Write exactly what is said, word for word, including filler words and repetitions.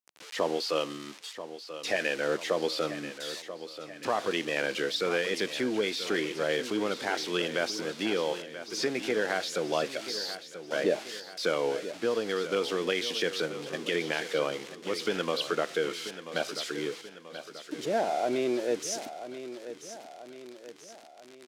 troublesome, troublesome tenant or a troublesome, tenant or a troublesome property manager. So that it's a two-way street, right? If we want to passively invest in a deal, the syndicator has to like us, right? Yeah. So building those relationships and, and getting that going. What's been the most productive methods for you? Yeah, I mean, it's, I mean, it's, I mean, it's, I mean.